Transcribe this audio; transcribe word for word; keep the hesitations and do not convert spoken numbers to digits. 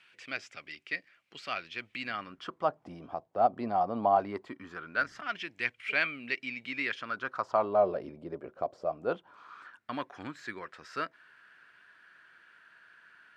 Etmez tabii ki. Bu sadece binanın, çıplak diyeyim hatta, binanın maliyeti üzerinden sadece depremle ilgili yaşanacak hasarlarla ilgili bir kapsamdır. Ama konut sigortası